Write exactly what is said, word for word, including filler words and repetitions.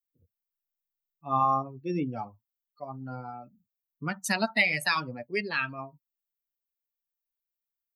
Ờ, cái gì nhỉ? Còn, ờ, matcha latte là sao nhỉ? Mày có biết làm không?